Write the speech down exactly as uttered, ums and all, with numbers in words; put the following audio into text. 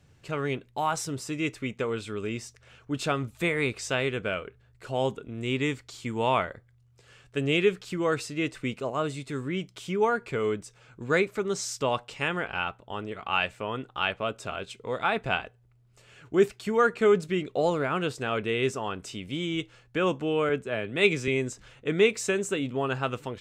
covering an awesome Cydia tweak that was released, which I'm very excited about, called Native Q R. The Native Q R Cydia tweak allows you to read Q R codes right from the stock camera app on your iPhone, iPod Touch, or iPad. With Q R codes being all around us nowadays on T V, billboards, and magazines, it makes sense that you'd want to have the